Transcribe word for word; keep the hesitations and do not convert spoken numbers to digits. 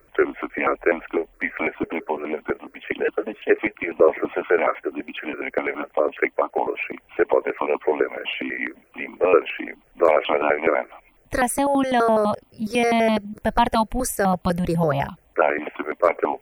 Trebuie să fie atenți că pifele se prepozănesc pentru bicicletă, deci efectiv doar să se ferească de bicicletele care eventual trec pe acolo și se poate fără probleme și limbări și doar așa de greu. Traseul e pe partea opusă pădurii Hoia. Da, este pe partea